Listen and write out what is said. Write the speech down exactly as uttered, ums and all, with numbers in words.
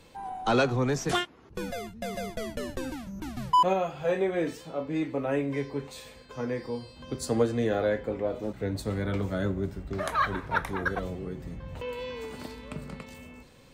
अलग होने से। हाँ, एनीवेज अभी बनाएंगे कुछ खाने को, कुछ समझ नहीं आ रहा है। कल रात में फ्रेंड्स वगैरह लोग आए हुए थे तो थोड़ी पार्टी वगैरह हो गई थी।